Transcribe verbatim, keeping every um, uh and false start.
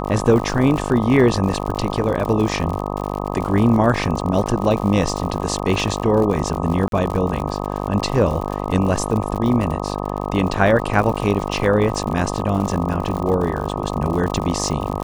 As though trained for years in this particular evolution, the green Martians melted like mist into the spacious doorways of the nearby buildings until, in less than three minutes, the entire cavalcade of chariots, mastodons, and mounted warriors was nowhere to be seen.